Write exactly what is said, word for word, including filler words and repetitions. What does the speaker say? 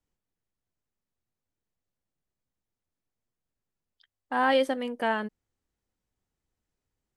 Ay, esa me encanta.